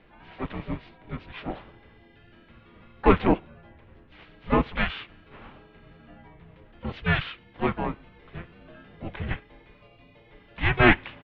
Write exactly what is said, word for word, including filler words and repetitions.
Bitte setzt es nicht machen. Alter! Lass mich! Lass mich! Dreimal. Okay. Okay. Geh weg!